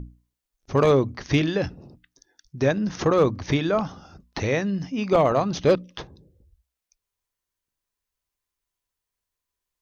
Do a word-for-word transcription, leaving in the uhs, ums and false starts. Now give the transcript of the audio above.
Fløgfille. Den fløgfilla, ten i galan støtt.